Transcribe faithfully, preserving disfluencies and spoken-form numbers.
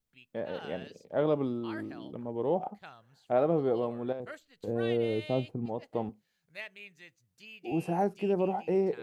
آه، يعني اغلب ال... لما بروح اغلبها بيبقى مولات، آه، ساعات في المقطم، وساعات كده بروح ايه